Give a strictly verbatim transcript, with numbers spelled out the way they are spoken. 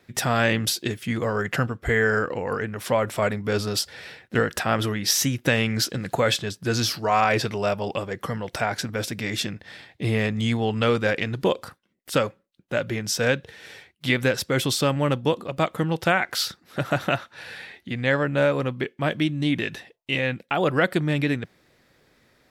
Times, if you are a return preparer or in the fraud fighting business, there are times where you see things and the question is, does this rise to the level of a criminal tax investigation? And you will know that in the book. So that being said, give that special someone a book about criminal tax. You never know when it might be needed. And I would recommend getting the